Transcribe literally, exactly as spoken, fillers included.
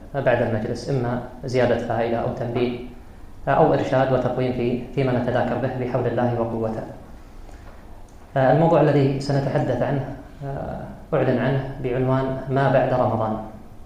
بعد المجلس، إما زيادة فائدة أو تنبيه أو إرشاد وتقويم في فيما نتذاكر به بحول الله وقوته. الموضوع الذي سنتحدث عنه أعلن عنه بعنوان ما بعد رمضان.